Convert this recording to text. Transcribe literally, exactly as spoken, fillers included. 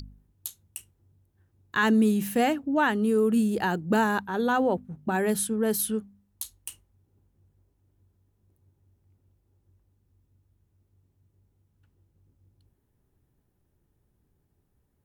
Àmì ìfẹ́ wà ní orí àgbá aláwọ̀ pupa rẹ́súrẹ́sú.